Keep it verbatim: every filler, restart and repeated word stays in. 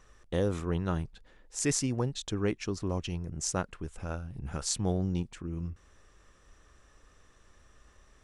Every night, Sissy went to Rachel's lodging and sat with her in her small, neat room.